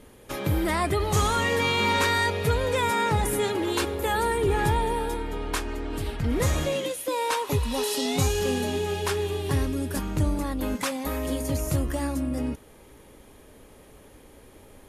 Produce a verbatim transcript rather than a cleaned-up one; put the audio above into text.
나도 몰래 아픈 가슴이 떨려. Nothing is everything. It wasn't nothing. 아무것도 아닌데 잊을 수가 없는